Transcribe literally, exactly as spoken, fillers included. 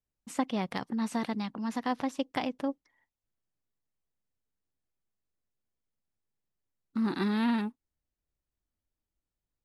Masak ya Kak, penasaran ya. Aku masak apa sih Kak itu? Heeh.